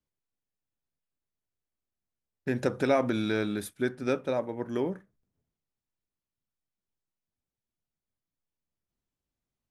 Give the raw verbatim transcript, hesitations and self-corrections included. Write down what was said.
انت بتلعب ال- السبليت ده، بتلعب ابر لور؟